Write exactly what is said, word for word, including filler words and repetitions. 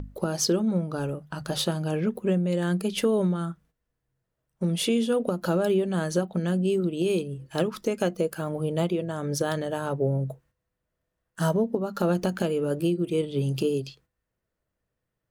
Kwasire omu ngaro akashanga riri kuremera nk'ekyoma. Omushaija ogu akaba ariyo naaza kunaga ihuri eri arikuteekateeka ngu haine ariyo naamuzaanira aha bwongo ahabw'okuba akaba atakareebaga ihuri eriri nk'eri.